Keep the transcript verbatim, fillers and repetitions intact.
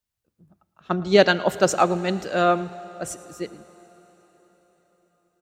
haben die ja dann oft das Argument, ähm, was si